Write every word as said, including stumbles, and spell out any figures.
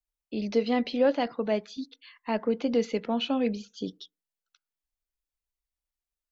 Il devient pilote acrobatique à côté de ses penchants rugbystique.